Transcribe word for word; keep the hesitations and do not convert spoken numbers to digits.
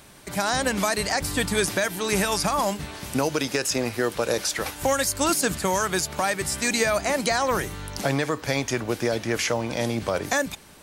Khan invited Extra to his Beverly Hills home. Nobody gets in here but Extra. For an exclusive tour of his private studio and gallery. I never painted with the idea of showing anybody. And